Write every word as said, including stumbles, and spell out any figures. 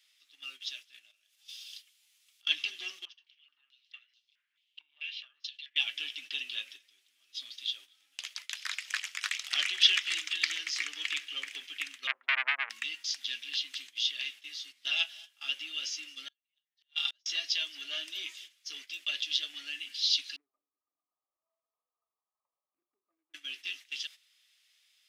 तुम्हाला विचारता येणार आहे. आणखी दोन गोष्टी तुम्हाला या शाळेसाठी आम्ही अटल टिंकरिंग लॅब देतोय तुम्हाला संस्थेच्या वतीने. Artificial intelligence, robotic, cloud computing, block next जनरेशनचे विषय आहेत ते सुद्धा आदिवासी मुलांनी आसियाच्या मुलांनी चौथी पाचवीच्या मुलांनी शिकले मिळतील. त्याच्या